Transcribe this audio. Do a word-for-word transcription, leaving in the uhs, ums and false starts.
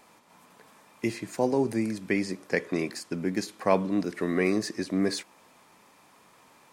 If you follow these basic techniques, the biggest problem that remains is misrepresentation.